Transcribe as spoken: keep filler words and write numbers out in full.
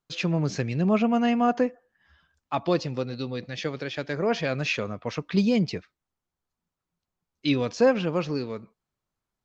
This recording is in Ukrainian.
чому ми самі не можемо наймати, а потім вони думають, на що витрачати гроші, а на що? На пошук клієнтів. І оце вже важливо.